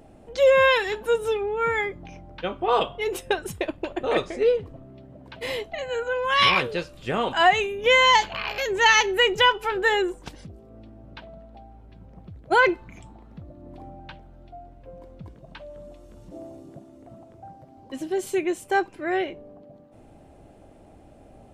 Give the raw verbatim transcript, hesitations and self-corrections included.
It doesn't work. Jump up. It doesn't work. Look, see? It doesn't work. Come on, just jump. I can't. I can't jump from this. Look. It's missing a step, right?